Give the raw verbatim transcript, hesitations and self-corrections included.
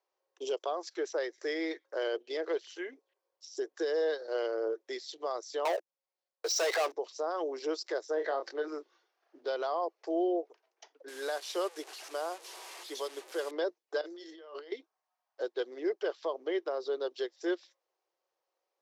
Je pense que ça a été euh, bien reçu. C'était euh, des subventions de cinquante pour cent ou jusqu'à cinquante mille dollars pour l'achat d'équipements qui va nous permettre d'améliorer, euh, de mieux performer dans un objectif